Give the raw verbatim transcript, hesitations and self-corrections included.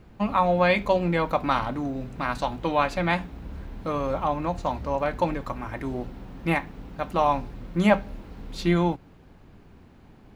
ต้องเอาไว้กรงเดียวกับหมาดูหมาสองตัวใช่ไหมเออเอานกสองตัวไว้กรงเดียวกับหมาดูเนี่ยรับรองเงียบชิล